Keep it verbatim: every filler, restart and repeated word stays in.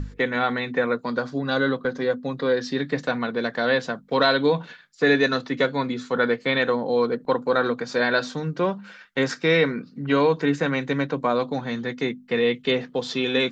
Que nuevamente recontra funable lo que estoy a punto de decir que está mal de la cabeza. Por algo se le diagnostica con disforia de género o de corporal, lo que sea. El asunto es que yo tristemente me he topado con gente que cree que es posible